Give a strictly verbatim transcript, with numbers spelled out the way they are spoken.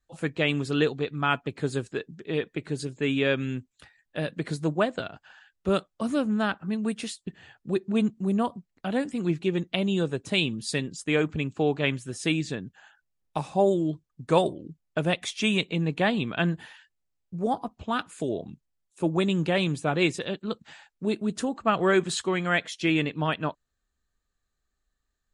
Watford game was a little bit mad because of the uh, because of the um, uh, because of the weather. But other than that, I mean, we're just we we we're not. I don't think we've given any other team since the opening four games of the season a whole goal of X G in the game, and what a platform for winning games that is. Uh, look, we we talk about we're overscoring our X G and it might not